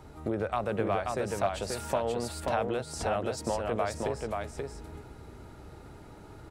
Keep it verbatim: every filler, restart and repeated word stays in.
with other devices, with other devices such as phones, such as phones tablets, tablets, and other smart devices. Smart devices.